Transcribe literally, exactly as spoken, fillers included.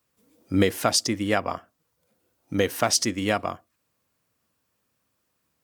Me fastidiaba. Me fastidiaba.